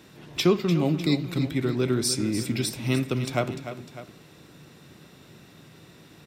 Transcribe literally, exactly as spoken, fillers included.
Children won't gain computer literacy if you just hand them tablets.